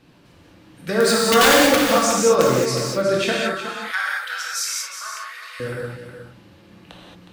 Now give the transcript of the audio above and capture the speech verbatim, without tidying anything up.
There's a variety of possibilities, but the checker pattern doesn't seem appropriate here.